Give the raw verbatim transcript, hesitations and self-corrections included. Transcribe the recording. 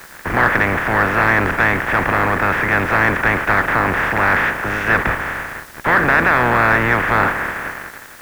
Marketing for Zions Bank, jumping on with us again, zionsbank dot com slash zip. Gordon, I know uh, you've uh,